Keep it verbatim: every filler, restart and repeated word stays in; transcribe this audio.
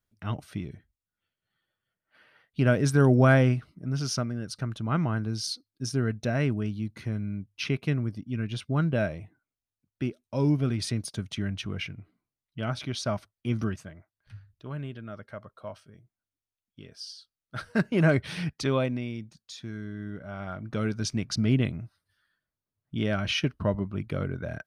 out for you? You know, is there a way, and this is something that's come to my mind, is, is there a day where you can check in with, you know, just one day, be overly sensitive to your intuition? You ask yourself everything. Do I need another cup of coffee? Yes. You know, do I need to um, go to this next meeting? Yeah, I should probably go to that.